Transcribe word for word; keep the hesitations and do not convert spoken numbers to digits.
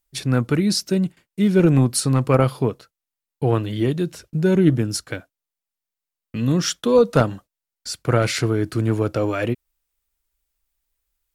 на пристань и вернуться на пароход. Он едет до Рыбинска. «Ну что там?» — спрашивает у него товарищ.